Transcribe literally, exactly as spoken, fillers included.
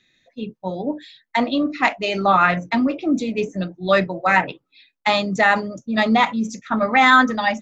people and impact their lives, and we can do this in a global way. And, um, you know, Nat used to come around and I